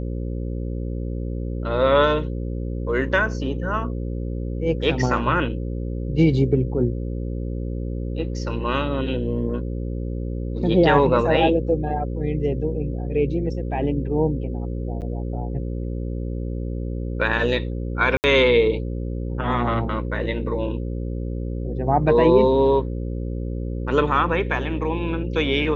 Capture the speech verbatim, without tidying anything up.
अ, उल्टा सीधा एक एक समान। समान। जी जी बिल्कुल। एक समान। ये चलिए क्या आखिरी होगा भाई? सवाल है तो मैं आपको हिंट दे दूं, इन- अंग्रेजी में से पैलिंड्रोम के नाम से जाना जाता है। पहले। अरे। हाँ हाँ हाँ, हाँ। पैलिंड्रोम। तो जवाब बताइए। तो मतलब हाँ भाई, पैलिंड्रोम में तो यही